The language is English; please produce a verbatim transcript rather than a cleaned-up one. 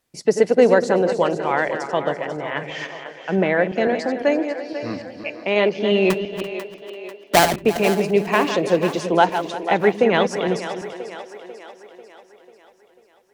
specifically works on this one car. It's called like a Nash American or something. Mm. And he, that became his new passion. So he just left everything else in